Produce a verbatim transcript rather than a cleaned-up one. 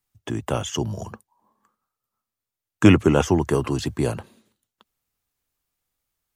liittyi taas sumuun. Kylpylä sulkeutuisi pian.